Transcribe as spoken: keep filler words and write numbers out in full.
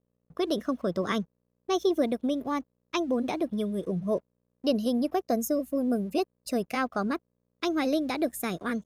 quyết định không khởi tố anh. Ngay khi vừa được minh oan, anh bốn đã được nhiều người ủng hộ. Điển hình như Quách Tuấn Du vui mừng viết trời cao có mắt. Anh Hoài Linh đã được giải oan.